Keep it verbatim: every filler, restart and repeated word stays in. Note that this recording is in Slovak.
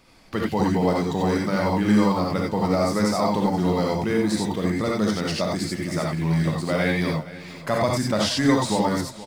pohybovať okolo jedného milióna, predpovedá Zväz automobilového priemyslu, ktorý predbežné štatistiky za minulý rok zverejnil. Kapacita štyroch slovenských